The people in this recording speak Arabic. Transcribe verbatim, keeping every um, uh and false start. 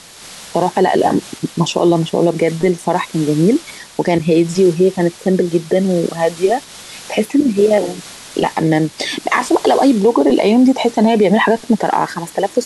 صراحة لا لا، ما شاء الله ما شاء الله بجد الفرح كان جميل، وكان هادي، وهي كانت سيمبل جدا وهادية. تحس ان هي لا من عارفة بقى، لو اي بلوجر الايام دي تحس ان هي بيعمل حاجات مترقعة خمس تلاف